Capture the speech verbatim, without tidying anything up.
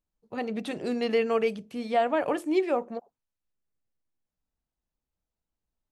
Hani bütün ünlülerin oraya gittiği yer var. Orası New York mu?